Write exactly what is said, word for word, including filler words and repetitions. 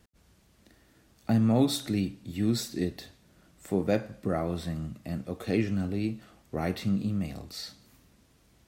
I mostly used it for web browsing and occasionally writing emails.